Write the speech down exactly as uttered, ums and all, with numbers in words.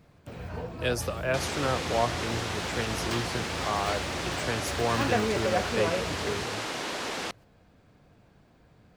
As the astronaut walked into the translucent pod, it transformed into an opaque interior.